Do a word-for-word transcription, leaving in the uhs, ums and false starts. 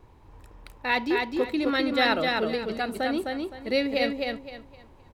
adi ko Kilimanjaro ko leydi Tanzanie rewi hen